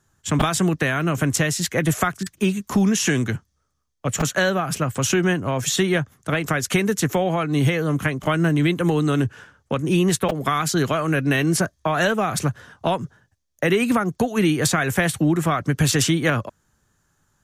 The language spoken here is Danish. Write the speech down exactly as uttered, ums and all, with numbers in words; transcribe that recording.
som var så moderne og fantastisk, at det faktisk ikke kunne synke. Og trods advarsler fra sømænd og officerer, der rent faktisk kendte til forholdene i havet omkring Grønland i vintermånederne, hvor den ene storm rasede i røven af den anden, og advarsler om, at det ikke var en god idé at sejle fast rutefart med passagerer